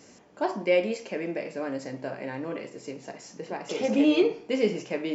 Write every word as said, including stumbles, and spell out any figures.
cause daddy's cabin bag is the one in the center and I know that it's the same size that's why I say it's cabin this is his cabin